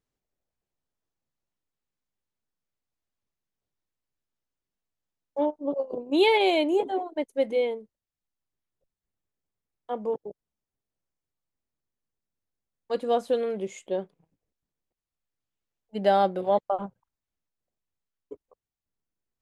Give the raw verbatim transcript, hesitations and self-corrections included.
Oo, niye? Niye devam etmedin? Abo, motivasyonum düştü. Bir daha abi valla.